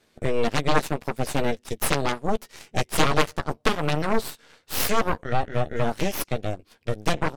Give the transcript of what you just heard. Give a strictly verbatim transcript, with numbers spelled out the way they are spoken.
une régulation professionnelle qui tient la route et qui alerte en permanence sur le, le, le risque de, de débordement